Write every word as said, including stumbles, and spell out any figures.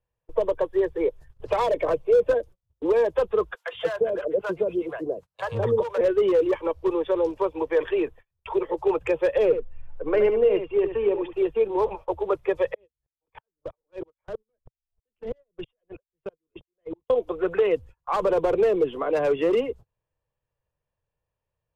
الطبقة السياسية تتعارك على السياسة وتترك الشأن الاقتصادي والاجتماعي. الحكومة هذه اللي احنا نقولوا ان شاء الله نتوسموا فيها الخير تكون حكومة كفاءات، ما يهمناش سياسية مش سياسية، المهم حكومة كفاءات غير متحزبة بالشأن الاقتصادي والاجتماعي وتنقذ البلاد عبر برنامج معناها جريء